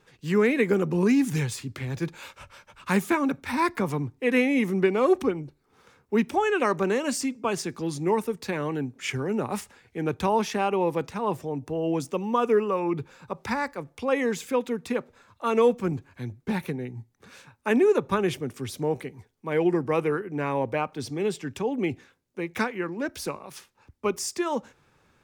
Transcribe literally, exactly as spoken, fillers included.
You ain't gonna believe this, he panted. I found a pack of them. It ain't even been opened. We pointed our banana seat bicycles north of town, and sure enough, in the tall shadow of a telephone pole was the mother lode, a pack of Player's Filter Tip, unopened and beckoning. I knew the punishment for smoking. My older brother, now a Baptist minister, told me they cut your lips off. But still,